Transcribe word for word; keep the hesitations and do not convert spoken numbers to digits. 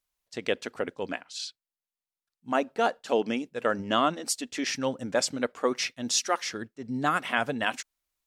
to get to critical mass. My gut told me that our non-institutional investment approach and structure did not have a natural